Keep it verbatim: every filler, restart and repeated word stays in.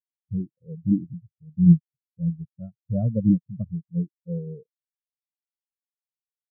oo dan ugu jirto waa jirtaa waxyaabo badan oo ku baxay oo